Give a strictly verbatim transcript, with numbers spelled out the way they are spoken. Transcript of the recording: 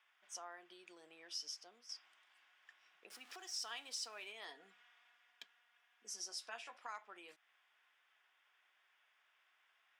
are indeed linear systems. If we put a sinusoid in, this is a special property of